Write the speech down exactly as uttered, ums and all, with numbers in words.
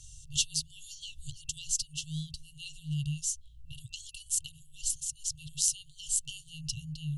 which was more elaborately dressed and jeweled than the other ladies, and her elegance and her restlessness made her seem less alien to Undine.